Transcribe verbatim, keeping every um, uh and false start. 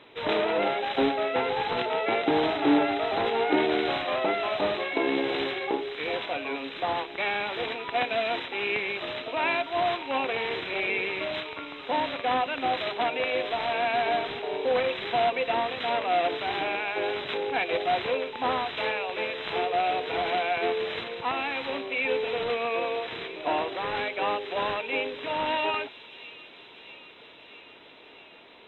If I lose my gal in Tennessee, that won't worry me, 'cause I got another honey lamb waiting for me down in Alabama. And if I lose my gal in Alabama, I won't feel blue, 'cause I got one in Georgia.